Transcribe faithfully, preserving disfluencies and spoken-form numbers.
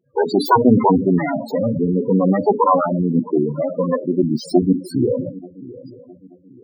C'è stato incontinenza, viene condannato per anni di cura con la fede di sedizione.